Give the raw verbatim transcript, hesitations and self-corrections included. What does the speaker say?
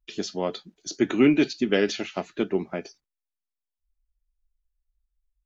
Wort. Es begründet die Weltherrschaft der Dummheit.